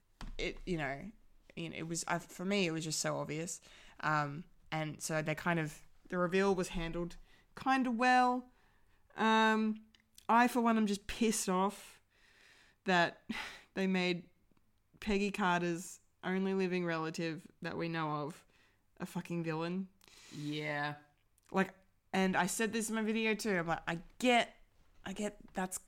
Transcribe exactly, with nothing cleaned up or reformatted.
it, you know, you know, it was, uh, for me, it was just so obvious. Um, and so they kind of, the reveal was handled kind of well. Um, I, for one, am just pissed off that they made Peggy Carter's only living relative that we know of a fucking villain. Yeah. Like, and I said this in my video too. I'm like, I get, I get that's